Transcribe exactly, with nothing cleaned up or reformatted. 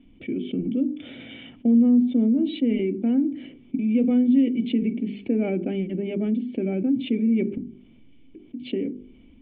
yapıyorsundu. Ondan sonra şey ben yabancı içerikli sitelerden ya da yabancı sitelerden çeviri yapıp şey